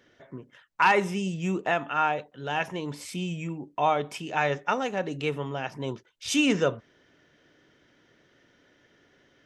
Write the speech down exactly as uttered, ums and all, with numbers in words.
I Z U M I, last name C U R T I S. I like how they gave him last names. She is a